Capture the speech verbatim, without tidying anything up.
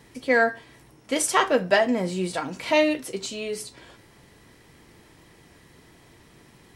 Secure. This type of button is used on coats. It's used